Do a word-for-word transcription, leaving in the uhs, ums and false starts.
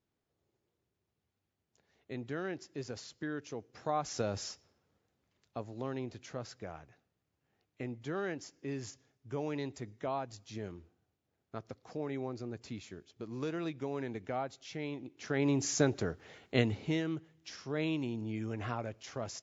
Endurance is a spiritual process of learning to trust God. Endurance is going into God's gym, not the corny ones on the t-shirts, but literally going into God's chain, training center and Him training you in how to trust